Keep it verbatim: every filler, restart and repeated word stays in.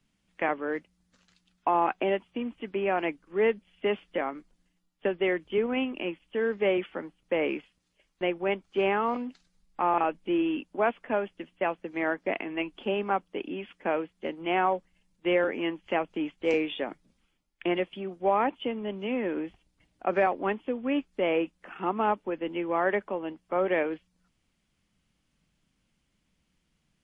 discovered, uh, and it seems to be on a grid system. So they're doing a survey from space. They went down uh, the west coast of South America and then came up the east coast, and now they're in Southeast Asia. And if you watch in the news, about once a week they come up with a new article and photos